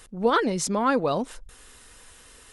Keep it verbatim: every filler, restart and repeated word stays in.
One is my wealth.